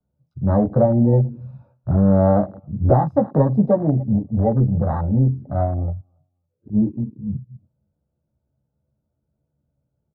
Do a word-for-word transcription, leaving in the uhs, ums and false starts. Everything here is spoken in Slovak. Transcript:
na Ukrajine. Dá sa proti tomu vôbec brániť?